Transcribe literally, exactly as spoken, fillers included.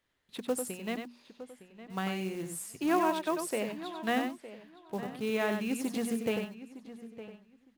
Tipo assim, né? Mas, e eu acho que é o certo, né? Porque ali se desentende.